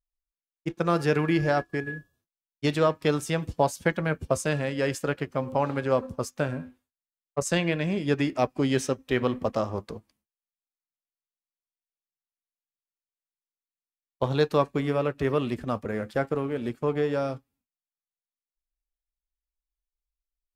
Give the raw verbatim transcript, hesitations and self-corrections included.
कितना जरूरी है आपके लिए। ये जो आप कैल्शियम फॉस्फेट में फंसे हैं या इस तरह के कंपाउंड में जो आप फंसते हैं, फंसेंगे नहीं यदि आपको ये सब टेबल पता हो तो। पहले तो आपको ये वाला टेबल लिखना पड़ेगा। क्या करोगे, लिखोगे या